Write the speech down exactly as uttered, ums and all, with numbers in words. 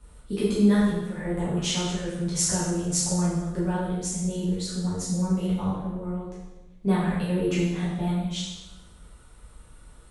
He could do nothing for her that would shelter her from discovery and scorn among the relatives and neighbors who once more made all her world. Now her airy dream had vanished.